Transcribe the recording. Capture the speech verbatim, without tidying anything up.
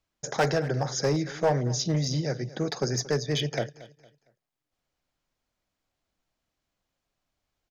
L'astragale de Marseille forme une synusie avec d'autres espèces végétales.